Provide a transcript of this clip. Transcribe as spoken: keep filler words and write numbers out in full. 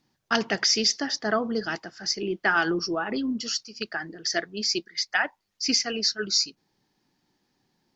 El taxista estarà obligat a facilitar a l'usuari un justificant del servici prestat si se li sol·licita.